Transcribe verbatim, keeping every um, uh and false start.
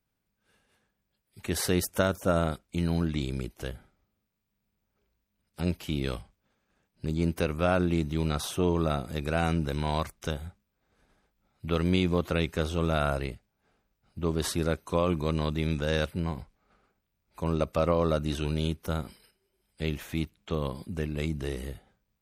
che sei stata in un limite. Anch'io, negli intervalli di una sola e grande morte, dormivo tra i casolari, dove si raccolgono d'inverno con la parola disunita e il fitto delle idee.